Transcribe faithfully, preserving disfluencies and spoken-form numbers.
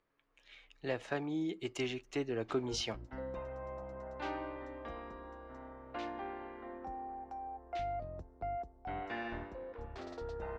La famille est éjectée de la commission.